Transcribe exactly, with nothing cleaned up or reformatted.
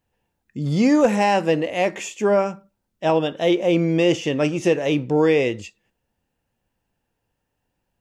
You have an extra element, a, a mission, like you said, a bridge.